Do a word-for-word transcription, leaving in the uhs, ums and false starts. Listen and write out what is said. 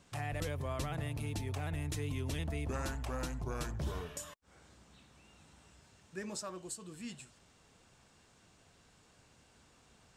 Had a river running, keep you gunning till you empty. Bang, bang, bang, bang. Daí, moçada, gostou do vídeo?